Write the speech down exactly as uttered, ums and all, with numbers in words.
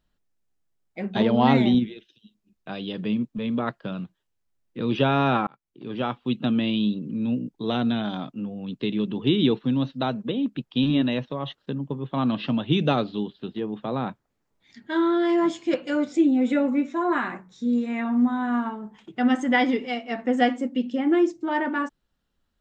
É Aí é bom, um né? alívio, assim. Aí é bem, bem bacana. Eu já, eu já fui também no- lá na, no interior do Rio, eu fui numa cidade bem pequena, essa eu acho que você nunca ouviu falar, não, chama Rio das Ostras, já ouviu falar? Ah, eu acho que eu sim, eu já ouvi falar que é uma é uma cidade, é- é- apesar de ser pequena, explora bastante.